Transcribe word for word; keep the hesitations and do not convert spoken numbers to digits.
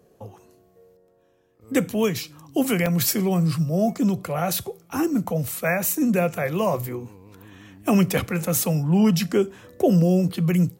Depois, ouviremos Thelonious Monk no clássico I'm Confessing That I Love You. É uma interpretação lúdica, com Monk brincando